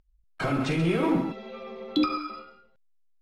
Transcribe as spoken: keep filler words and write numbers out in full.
Continue.